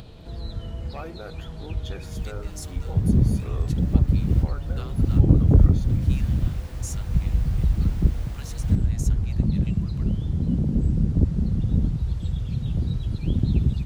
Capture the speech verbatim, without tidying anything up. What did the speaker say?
While at Rochester, he also served on the Cornell Board of Trustees.